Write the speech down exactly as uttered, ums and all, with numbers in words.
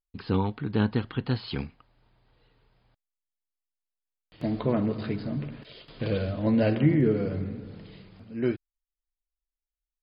Exemple d'interprétation. Encore un autre exemple. Euh, on a lu euh, le